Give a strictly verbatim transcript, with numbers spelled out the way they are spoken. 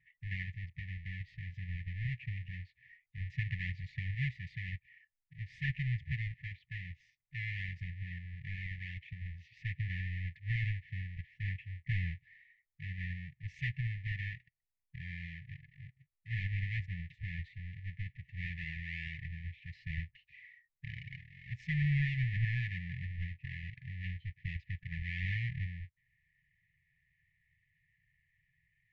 and then it has been in there says any of the other changes and centimeters or so versa. So if second is put in first space, areas of the area reaction is secondary, it's reading from the floating there. And then the second will go to uh, yeah, well, there is no twice, so we got the three there, uh, and it was just like uh, it's similar even we had in, in like a, a Yankee prospect in a area, and